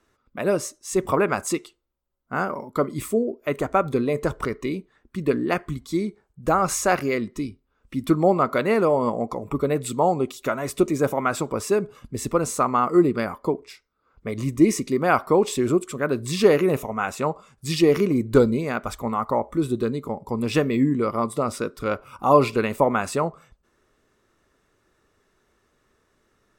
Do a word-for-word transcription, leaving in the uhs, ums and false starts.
ben là, c'est problématique. Hein? Comme il faut être capable de l'interpréter puis de l'appliquer dans sa réalité. Puis tout le monde en connaît, là, on, on peut connaître du monde là, qui connaissent toutes les informations possibles, mais c'est pas nécessairement eux les meilleurs coachs. Mais l'idée, c'est que les meilleurs coachs, c'est eux autres qui sont capables de digérer l'information, digérer les données, hein, parce qu'on a encore plus de données qu'on, qu'on n'a jamais eues, là, rendu dans cet euh, âge de l'information.